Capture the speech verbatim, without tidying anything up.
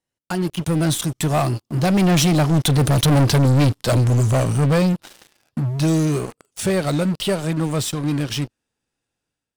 un équipement structurant, d'aménager la route départementale huit en boulevard urbain, de faire l'entière rénovation énergétique